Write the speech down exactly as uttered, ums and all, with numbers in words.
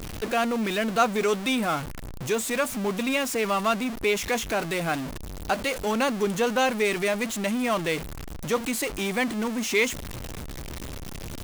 ਗਾਹਕਾਂ ਨੂੰ ਮਿਲਣ ਦਾ ਵਿਰੋਧੀ ਹਾਂ ਜੋ ਸਿਰਫ਼ ਮੁੱਢਲੀਆਂ ਸੇਵਾਵਾਂ ਦੀ ਪੇਸ਼ਕਸ਼ ਕਰਦੇ ਹਨ ਅਤੇ ਉਹਨਾਂ ਗੁੰਝਲਦਾਰ ਵੇਰਵਿਆਂ ਵਿੱਚ ਨਹੀਂ ਆਉਂਦੇ ਜੋ ਕਿਸੇ ਇਵੈਂਟ ਨੂੰ ਵਿਸ਼ੇਸ਼